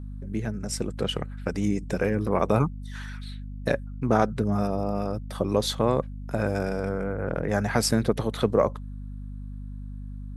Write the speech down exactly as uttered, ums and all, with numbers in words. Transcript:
بيها الناس اللي بتشرح. فدي الترقية اللي بعدها. آه، بعد ما تخلصها، آه، يعني حاسس ان انت تاخد خبرة